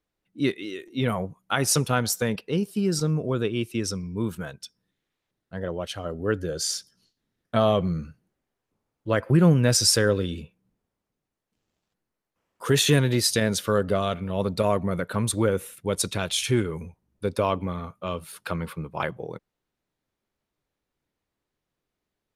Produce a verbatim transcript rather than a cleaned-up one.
you, you know, I sometimes think atheism or the atheism movement. I got to watch how I word this. Um, like we don't necessarily, Christianity stands for a God and all the dogma that comes with what's attached to the dogma of coming from the Bible.